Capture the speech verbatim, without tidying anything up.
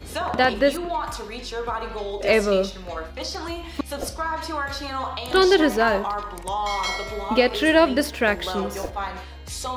So that if you want to reach your body goal destination more efficiently, subscribe to our channel and check out our blog. The blog Get rid of distractions. You'll find so